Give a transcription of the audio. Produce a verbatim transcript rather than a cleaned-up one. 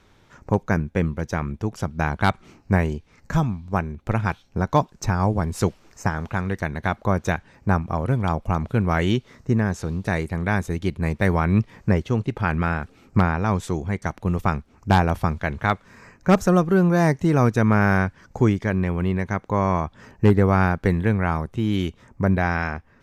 พบกันเป็นประจำทุกสัปดาห์ครับในค่ำวันพฤหัสแล้วก็เช้าวันศุกร์สามครั้งด้วยกันนะครับก็จะนำเอาเรื่องราวความเคลื่อนไหวที่น่าสนใจทางด้านเศรษฐกิจในไต้หวันในช่วงที่ผ่านมามาเล่าสู่ให้กับคุณผู้ฟังได้รับฟังกันครับครับสำหรับเรื่องแรกที่เราจะมาคุยกันในวันนี้นะครับก็เรียกได้ว่าเป็นเรื่องราวที่บรรดา